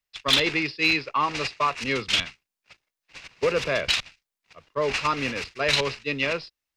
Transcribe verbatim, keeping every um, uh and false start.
from A B C's on-the-spot newsman. Budapest, a pro-communist Lejos Dinyas